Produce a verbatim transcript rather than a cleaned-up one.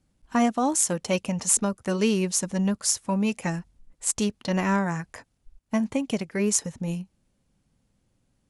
I have also taken to smoke the leaves of the Nux vomica, steeped in arak, and think it agrees with me.